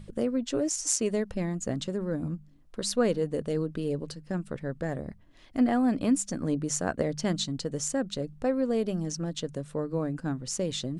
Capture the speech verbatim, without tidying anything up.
They rejoiced to see their parents enter the room, persuaded that they would be able to comfort her better, and Ellen instantly besought their attention to the subject by relating as much of the foregoing conversation